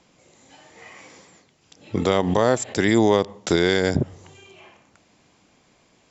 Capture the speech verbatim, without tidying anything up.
добавь три латте